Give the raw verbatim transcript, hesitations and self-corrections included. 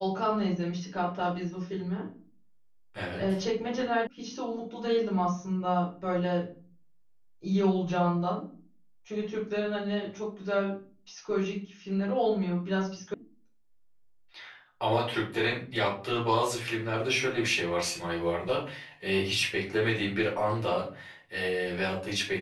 Volkan'la izlemiştik hatta biz bu filmi. Ee, Evet. Çekmeceler hiç de umutlu değildim aslında böyle iyi olacağından. Çünkü Türklerin hani çok güzel psikolojik filmleri olmuyor. Biraz psikolojik. Ama Türklerin yaptığı bazı filmlerde şöyle bir şey var Simay bu arada. Ee, hiç beklemediğin bir anda e, veyahut da hiç